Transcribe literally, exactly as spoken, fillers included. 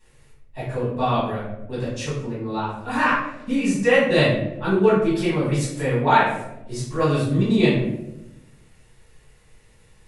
echoed Barbara, with a chuckling laugh. "Aha! He is dead, then! And what became of his fair wife, his brother's minion?"